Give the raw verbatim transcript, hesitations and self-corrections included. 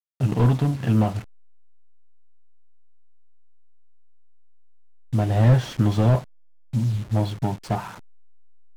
الأردن، المغرب. ملهاش نظام. مظبوط، صح.